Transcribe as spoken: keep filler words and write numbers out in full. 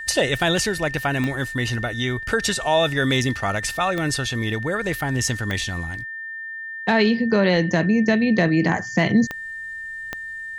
Today, if my listeners would like to find out more information about you, purchase all of your amazing products, follow you on social media, where would they find this information online? Uh, you could go to w w w dot sentence